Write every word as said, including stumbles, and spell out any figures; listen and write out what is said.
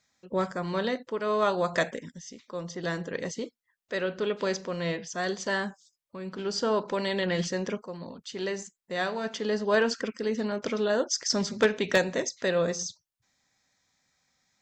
Guacamole, puro aguacate, así, con cilantro y así. Pero tú le puedes poner salsa o incluso ponen en el centro como chiles de agua, chiles güeros, creo que le dicen en otros lados, que son súper picantes, pero es